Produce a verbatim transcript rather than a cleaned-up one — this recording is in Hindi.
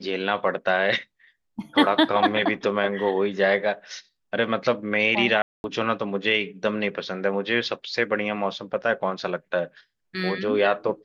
झेलना पड़ता है। थोड़ा कम में भी तो मैंगो हो ही जाएगा। अरे मतलब मेरी हाँ। राय पूछो ना तो मुझे एकदम नहीं पसंद है। मुझे सबसे बढ़िया मौसम पता है कौन सा लगता है? वो जो हम्म। या तो